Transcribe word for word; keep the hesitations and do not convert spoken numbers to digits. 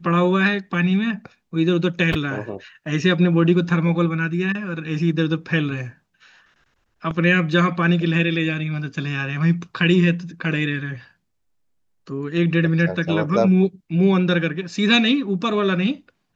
पड़ा हुआ है पानी में, वो इधर उधर टहल रहा हाँ है। हाँ। ऐसे अपने बॉडी को थर्मोकोल बना दिया है और ऐसे इधर उधर फैल रहे हैं अपने आप, जहां पानी की लहरें ले जा रही हैं मतलब चले जा रहे हैं, वहीं खड़ी है तो खड़े ही रह रहे हैं। तो एक डेढ़ अच्छा मिनट तक अच्छा, लगभग मतलब मुंह मुंह अंदर करके, सीधा नहीं, ऊपर वाला नहीं,